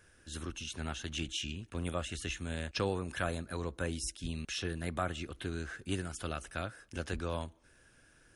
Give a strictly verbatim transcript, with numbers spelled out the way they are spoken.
zwrócić na nasze dzieci, ponieważ jesteśmy czołowym krajem europejskim przy najbardziej otyłych jedenastolatkach. Dlatego